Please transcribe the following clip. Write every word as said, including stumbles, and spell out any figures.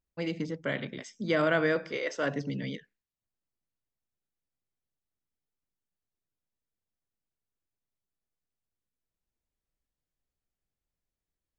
muy difícil para el inglés. Y ahora veo que eso ha disminuido.